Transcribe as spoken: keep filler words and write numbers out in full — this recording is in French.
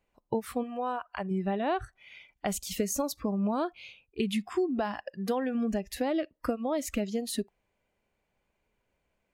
au fond de moi, à mes valeurs, à ce qui fait sens pour moi, et du coup, bah, dans le monde actuel, comment est-ce qu'elles viennent se